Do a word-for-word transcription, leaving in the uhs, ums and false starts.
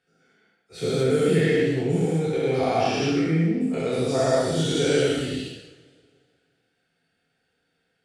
Das für den öffentlich-rechtlichen Rundfunk eine demokratische Stelle gewinnen, weil das sozusagen als Flüssiggesellschaftlich